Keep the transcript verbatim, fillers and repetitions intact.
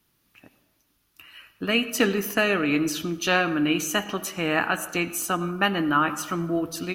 Okay. Later Lutherans from Germany settled here, as did some Mennonites from Waterloo,